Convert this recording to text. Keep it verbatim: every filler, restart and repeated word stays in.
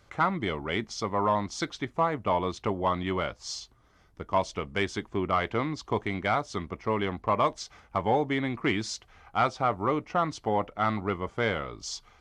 cambio rates of around sixty-five dollars to one U S. The cost of basic food items, cooking gas, and petroleum products have all been increased, as have road transport and river fares.